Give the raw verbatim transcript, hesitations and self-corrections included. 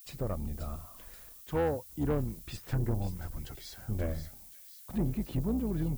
치더랍니다. 저 이런 비슷한 경험 해본 적 있어요. 네. 근데 이게 기본적으로 지금